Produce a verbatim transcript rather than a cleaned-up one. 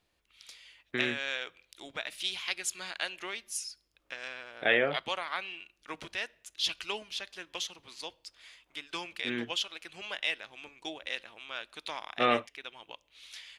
امم آه وبقى في حاجه اسمها اندرويدز، آه ايوه. عباره عن روبوتات شكلهم شكل البشر بالظبط، جلدهم كانه امم بشر، لكن هم آلة، هم من جوه آلة، هم قطع اه. آلات كده مع بعض.